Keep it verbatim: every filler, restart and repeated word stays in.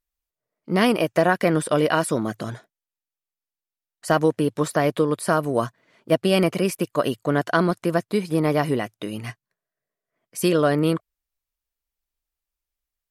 Näin, että rakennus oli asumaton. Savupiipusta ei tullut savua, ja pienet ristikkoikkunat ammottivat tyhjinä ja hylättyinä. Silloin niin